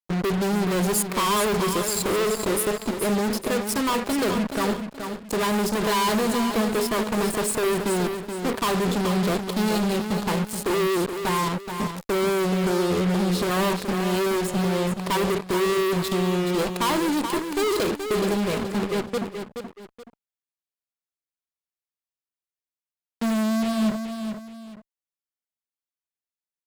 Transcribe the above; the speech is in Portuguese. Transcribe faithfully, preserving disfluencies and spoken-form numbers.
bebidas, os caldos, as sopas, aqui é muito tradicional também. Então, você vai nos lugares, então o pessoal começa a servir o caldo de mandioquinha, com carne seca, frango, mandioca mesmo, caldo verde, é caldo de tudo do jeito que eles inventam.